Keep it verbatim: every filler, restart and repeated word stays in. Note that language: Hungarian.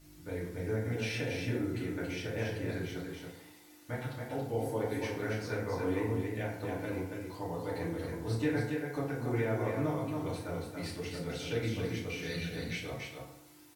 Pedig nincs semmi jövőképes, se elképzelés. Meg abban a fajta iskolarendszerben, ahol én jártam, elég hamar bekerültem. Az gyerek, gyerek kategóriában, na, aztán az biztos nem lesz segít, az biztos, hogy én is